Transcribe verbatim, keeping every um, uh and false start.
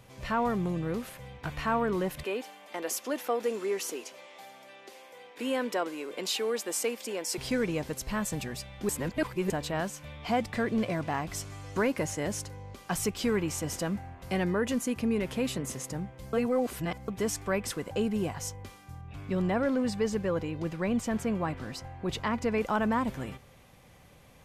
power moonroof, a power liftgate, and a split-folding rear seat. B M W ensures the safety and security of its passengers with such as head curtain airbags, brake assist, a security system, an emergency communication system, disc brakes with A B S. You'll never lose visibility with rain-sensing wipers, which activate automatically.